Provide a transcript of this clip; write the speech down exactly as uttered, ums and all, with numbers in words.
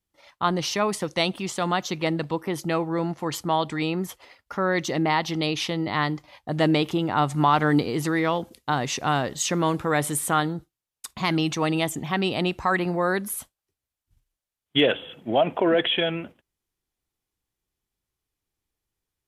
on the show. So thank you so much. Again, the book is No Room for Small Dreams, Courage, Imagination, and the Making of Modern Israel. Uh, uh, Shimon Peres's son, Hemi, joining us. And Hemi, any parting words? Yes. One correction.